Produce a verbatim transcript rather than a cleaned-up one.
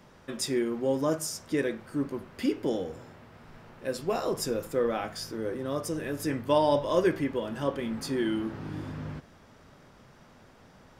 to, well, let's get a group of people as well to throw rocks through it. You know, let's, let's involve other people in helping to